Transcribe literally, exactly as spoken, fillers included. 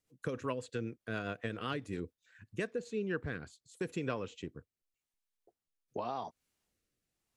Coach Ralston uh, and I do, get the senior pass. It's fifteen dollars cheaper. Wow.